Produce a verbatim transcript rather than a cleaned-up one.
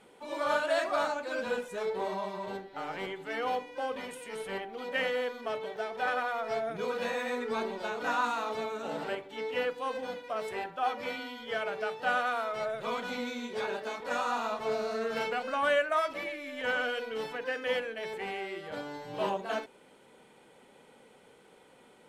Arrivé au pont du Sucé, nous dématons d'Ardard. Nous dématons d'Ardard. Mon équipier, faut vous passer d'anguille à la tartare. D'anguille à la tartare. Le beurre blanc et l'anguille nous fait aimer les filles. Bon,